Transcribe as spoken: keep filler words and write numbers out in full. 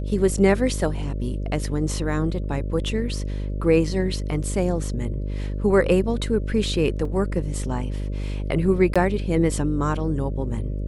He was never so happy as when surrounded by butchers, grazers, and salesmen who were able to appreciate the work of his life and who regarded him as a model nobleman.